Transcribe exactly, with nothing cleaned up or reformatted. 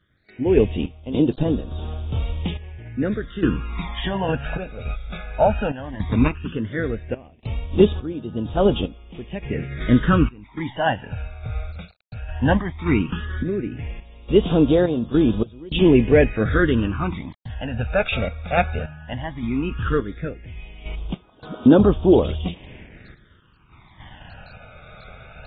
loyalty, and independence. Number two, Xolo Xcuintla, also known as the Mexican hairless dog. This breed is intelligent, protective, and comes in three sizes. Number three, Moody. This Hungarian breed was originally bred for herding and hunting, and is affectionate, active, and has a unique curly coat. Number four,